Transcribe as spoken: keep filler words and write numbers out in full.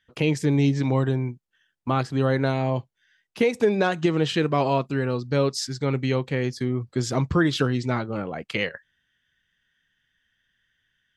Kingston needs more than Moxley right now. Kingston not giving a shit about all three of those belts is going to be okay too, because I'm pretty sure he's not going to like care.